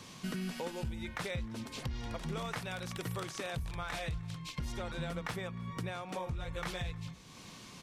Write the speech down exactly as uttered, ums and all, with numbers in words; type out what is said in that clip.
all over your cat. Applause now, that's the first half of my act. Started out a pimp, now I'm more like a Mac.